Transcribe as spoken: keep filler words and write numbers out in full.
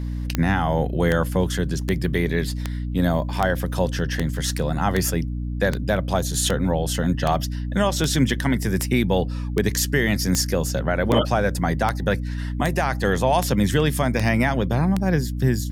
now where folks are this big debaters, you know, hire for culture, train for skill. And obviously that that applies to certain roles, certain jobs. And it also assumes you're coming to the table with experience and skill set, right? I wouldn't right. apply that to my doctor. But like, my doctor is awesome. He's really fun to hang out with, but I don't know about his his